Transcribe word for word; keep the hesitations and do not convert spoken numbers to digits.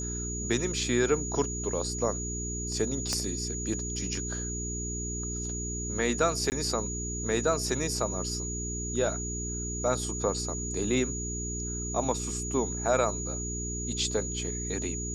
Benim şiirim kurttur aslan, seninkisi ise bir cücük. Meydan seni san meydan seni sanarsın. Ya ben susarsam deliyim ama sustuğum her anda içten içe eriyim.